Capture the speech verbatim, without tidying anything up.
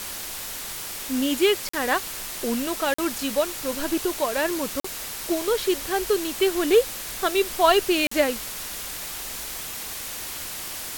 নিজের ছাড়া অন্য কারুর জীবন প্রভাবিত করার মতো কোনও সিদ্ধান্ত নিতে হলেই আমি ভয় পেয়ে যাই।